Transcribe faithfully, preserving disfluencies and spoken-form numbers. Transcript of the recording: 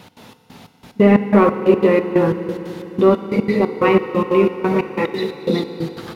They are probably diurnal, though this is a wide body from a catch specimen.